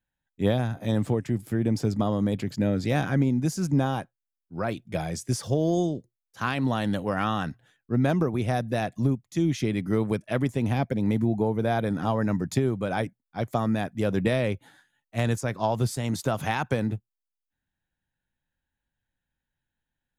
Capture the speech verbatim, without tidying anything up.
Yeah, and For True Freedom says Mama Matrix knows. Yeah, I mean, this is not right, guys. This whole timeline that we're on. Remember, we had that loop two, Shaded Groove, with everything happening. Maybe we'll go over that in hour number two, but I, I found that the other day, and it's like all the same stuff happened.